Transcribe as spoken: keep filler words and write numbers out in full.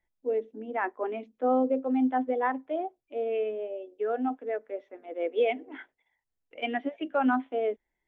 Pues mira, con esto que comentas del arte, eh, yo no creo que se me dé bien. Eh, no sé si conoces